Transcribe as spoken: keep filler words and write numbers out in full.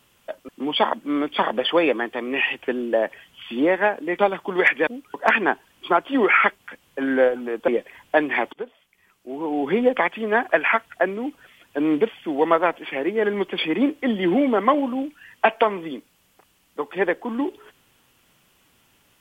مصعبة شوية معناتها من ناحية الصياغة لطالع كل واحد. احنا مش نعطيه حق أنها تبث وهي تعطينا الحق أنه نبثوا ومضات إشهارية للمستشارين اللي هما مولوا التنظيم. دونك هذا كله